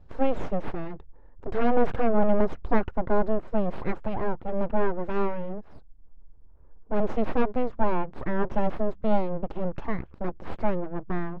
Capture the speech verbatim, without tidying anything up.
Please, she said, the time has come when you must pluck the golden fleece off the oak in the grove of Ares. When she said these words, all Jason's being became taut like the string of a bow.